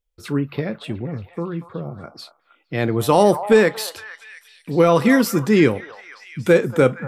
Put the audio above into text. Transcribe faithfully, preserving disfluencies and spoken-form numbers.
Three cats, you win a furry prize. And it was all fixed. Well, here's the deal. The, the